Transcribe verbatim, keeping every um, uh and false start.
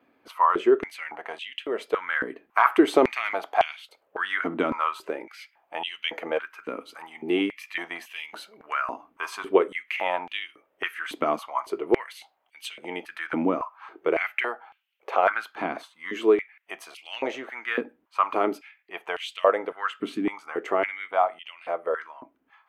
as far as you're concerned, because you two are still married. After some time has passed where you have done those things, and you've been committed to those, and you need to do these things well. This is what you can do if your spouse wants a divorce, and so you need to do them well. But after time has passed, usually it's as long as you can get. Sometimes if they're starting divorce proceedings and they're trying to move out, you don't have very long.